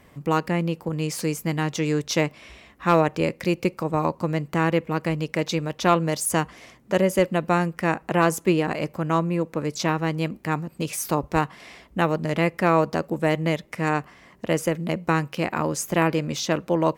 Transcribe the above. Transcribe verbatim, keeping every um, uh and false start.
blagajniku nisu iznenađujuće. Howard je kritikovao komentare blagajnika Jima Chalmersa da Rezervna banka razbija ekonomiju povećavanjem kamatnih stopa. Navodno je rekao da guvernerka Rezervne banke Australije Michelle Bullock